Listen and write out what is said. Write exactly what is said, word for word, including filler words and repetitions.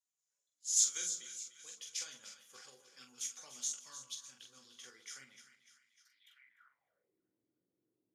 Savimbi went to China for help and was promised arms and military training.